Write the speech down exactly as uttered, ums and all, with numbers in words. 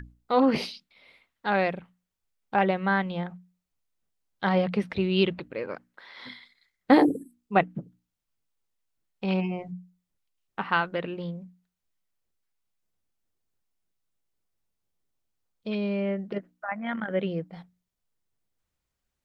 Uy, a ver, Alemania. Ay, hay que escribir, qué presa. Bueno, eh, ajá, Berlín. Eh, de España a Madrid.